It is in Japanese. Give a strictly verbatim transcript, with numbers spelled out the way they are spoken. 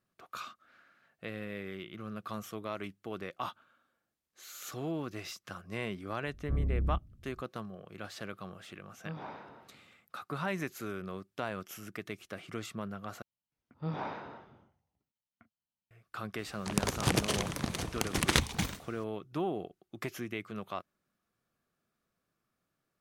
とか、えー、いろんな感想がある一方で、あ、そうでしたね、言われてみればという方もいらっしゃるかもしれません。核廃絶の訴えを続けてきた広島長崎関係者の皆さんの努力、これをどう受け継いでいくのか。